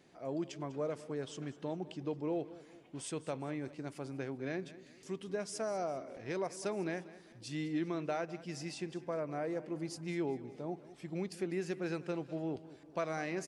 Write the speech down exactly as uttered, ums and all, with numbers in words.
A última agora foi a Sumitomo, que dobrou o seu tamanho aqui na Fazenda Rio Grande, fruto dessa relação, né, de irmandade que existe entre o Paraná e a província de Hyogo. Então, fico muito feliz representando o povo paranaense.